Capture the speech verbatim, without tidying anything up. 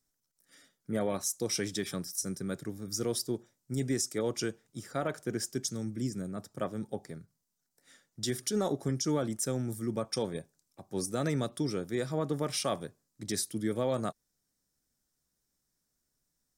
Miała sto sześćdziesiąt centymetrów wzrostu, niebieskie oczy i charakterystyczną bliznę nad prawym okiem. Dziewczyna ukończyła liceum w Lubaczowie, a po zdanej maturze wyjechała do Warszawy, gdzie studiowała na